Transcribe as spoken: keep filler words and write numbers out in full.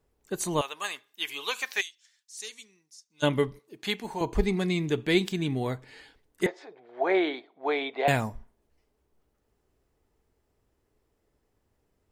That's a lot of money. If you look at the savings number, people who are putting money in the bank anymore, it's way, way down.